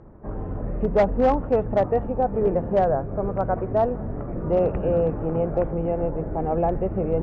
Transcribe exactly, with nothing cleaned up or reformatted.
Situación geoestratégica privilegiada. Somos la capital de eh, quinientos millones de hispanohablantes, evidentemente.